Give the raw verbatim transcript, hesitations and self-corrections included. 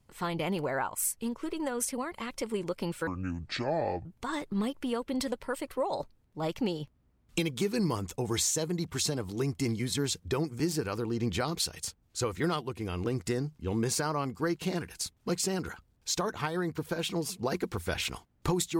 find anywhere else, including those who aren't actively looking for a new job, but might be open to the perfect role, like me. In a given month, over seventy percent of LinkedIn users don't visit other leading job sites. So if you're not looking on LinkedIn, you'll miss out on great candidates, like Sandra. Start hiring professionals like a professional. Post your